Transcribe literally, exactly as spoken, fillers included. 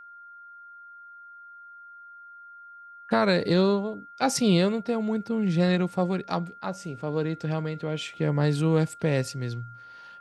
Cara, eu. Assim, eu não tenho muito um gênero favorito. Assim, favorito realmente eu acho que é mais o F P S mesmo.